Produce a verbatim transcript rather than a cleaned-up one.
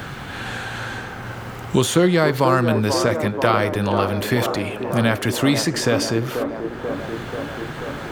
Well, Sergei Varman the Second died in eleven fifty, and after three successive